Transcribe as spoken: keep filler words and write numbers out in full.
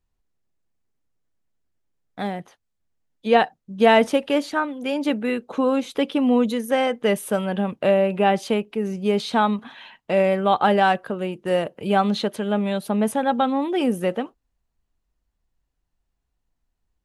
Evet. Ya, gerçek yaşam deyince bir Kuş'taki mucize de sanırım e, gerçek yaşam e, la alakalıydı. Yanlış hatırlamıyorsam. Mesela ben onu da izledim.